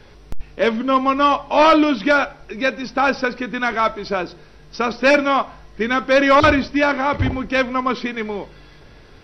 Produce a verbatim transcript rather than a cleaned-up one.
Ευγνωμονώ όλους για, για τη στάση σας και την αγάπη σας. Σας στέρνω την απεριόριστη αγάπη μου και ευγνωμοσύνη μου.